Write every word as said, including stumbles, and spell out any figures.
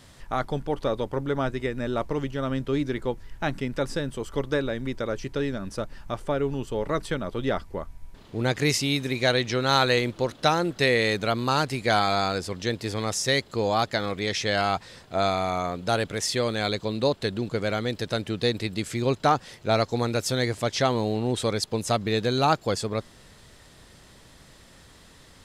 ha comportato problematiche nell'approvvigionamento idrico. Anche in tal senso Scordella invita la cittadinanza a fare un uso razionato di acqua. Una crisi idrica regionale importante, drammatica, le sorgenti sono a secco, Acca non riesce a, a dare pressione alle condotte e dunque veramente tanti utenti in difficoltà. La raccomandazione che facciamo è un uso responsabile dell'acqua e soprattutto